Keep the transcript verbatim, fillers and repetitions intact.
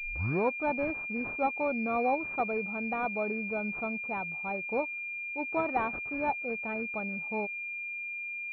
यो प्रदेश विश्वको नवौं सबैभन्दा बढी जनसङ्ख्या भएको उपराष्ट्रिय एकाइ पनि हो।